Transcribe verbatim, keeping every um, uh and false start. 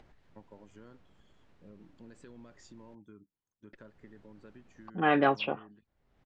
encore jeune. Euh, on essaie au maximum de, de calquer les bonnes habitudes, Ouais, bien sûr.